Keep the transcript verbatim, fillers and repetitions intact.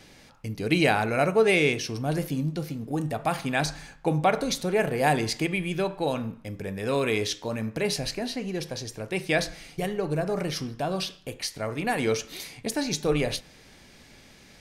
En teoría, a lo largo de sus más de ciento cincuenta páginas, comparto historias reales que he vivido con emprendedores, con empresas que han seguido estas estrategias y han logrado resultados extraordinarios. Estas historias